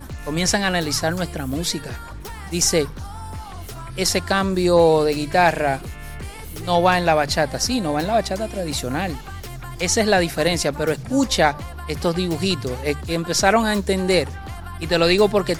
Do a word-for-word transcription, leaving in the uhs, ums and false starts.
comienzan a analizar nuestra música. Dice, ese cambio de guitarra no va en la bachata. Sí, no va en la bachata tradicional. Esa es la diferencia, pero escucha estos dibujitos, es que empezaron a entender, y te lo digo porque